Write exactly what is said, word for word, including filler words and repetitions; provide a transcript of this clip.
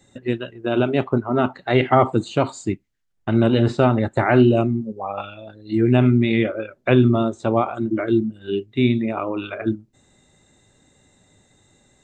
إذا إذا لم يكن هناك أي حافز شخصي أن الإنسان يتعلم وينمي علمه، سواء العلم الديني أو العلم